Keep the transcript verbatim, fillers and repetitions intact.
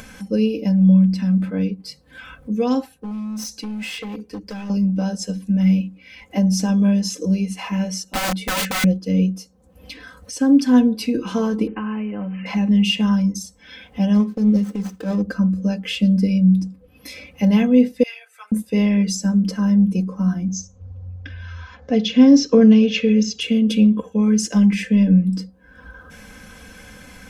and more temperate. Rough winds still shake the darling buds of May, and summer's lease has on too short a date. Sometime too hot the eye of heaven shines, and often is its gold complexion dimmed, and every fair from fair sometime declines. By chance or nature's changing course untrimmed,